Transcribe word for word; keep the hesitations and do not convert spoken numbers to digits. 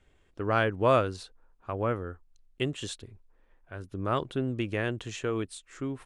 The ride was, however, interesting, as the mountain began to show its true